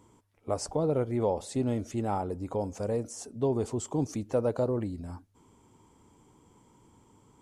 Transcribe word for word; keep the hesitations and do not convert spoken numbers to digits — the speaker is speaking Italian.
La squadra arrivò sino in finale di conference dove fu sconfitta da Carolina.